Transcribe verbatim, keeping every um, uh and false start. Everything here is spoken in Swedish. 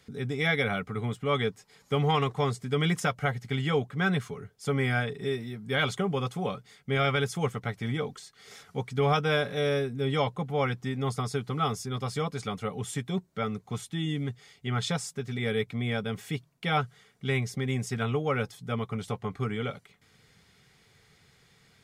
det äger det här produktionsbolaget, de har någon konstig, de är lite så här practical joke-människor som är, jag älskar dem båda två, men jag är väldigt svårt för practical jokes. Och då hade eh, Jakob varit i, någonstans utomlands, i något asiatiskt land tror jag, och sytt upp en kostym i Manchester till Erik med en ficka längs med insidan låret där man kunde stoppa en purjolök.